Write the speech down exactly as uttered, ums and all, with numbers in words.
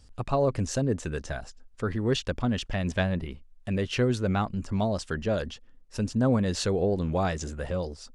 Apollo consented to the test, for he wished to punish Pan's vanity, and they chose the mountain Tmolus for judge, since no one is so old and wise as the hills.